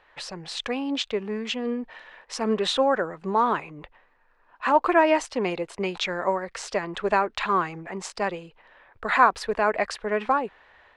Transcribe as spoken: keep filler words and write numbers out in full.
some strange delusion, some disorder of mind. How could I estimate its nature or extent without time and study, perhaps without expert advice?